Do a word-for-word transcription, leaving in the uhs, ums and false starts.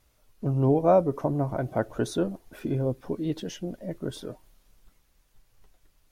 Und Nora bekommt noch ein paar Küsse für ihre poetischen Ergüsse.